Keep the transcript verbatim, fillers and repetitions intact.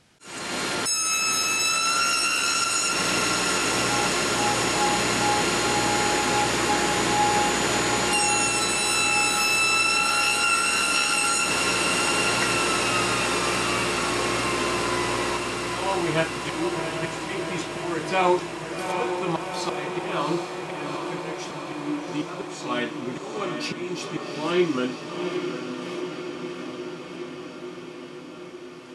All we have to do is take these boards out, put them upside down, and connection to the other side. We don't want to change the alignment